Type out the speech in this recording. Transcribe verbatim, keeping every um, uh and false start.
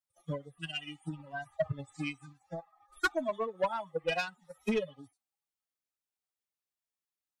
Ferguson, I used to in the last couple of seasons. So it took him a little while to get onto the field.